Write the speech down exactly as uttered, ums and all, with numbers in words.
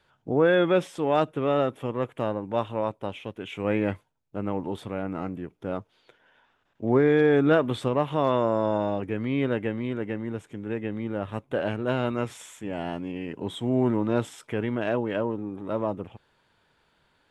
وبس، وقعدت بقى اتفرجت على البحر وقعدت على الشاطئ شوية، انا والاسرة يعني عندي وبتاع. ولا بصراحة جميلة جميلة جميلة، اسكندرية جميلة، حتى اهلها ناس يعني اصول وناس كريمة قوي قوي لأبعد الحدود.